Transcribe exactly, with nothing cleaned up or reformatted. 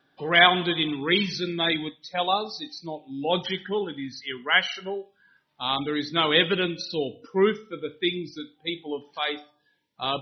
grounded in reason, they would tell us. It's not logical, it is irrational. Um, there is no evidence or proof for the things that people of faith uh,